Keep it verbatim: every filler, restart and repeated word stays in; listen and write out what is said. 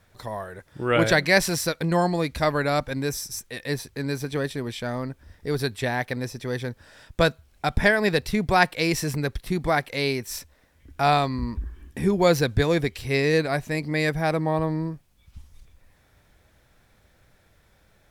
card, right. which I guess is normally covered up. In this is in this situation, it was shown it was a jack in this situation, but apparently the two black aces and the two black eights, um, who was it? Billy the Kid, I think, may have had him on him.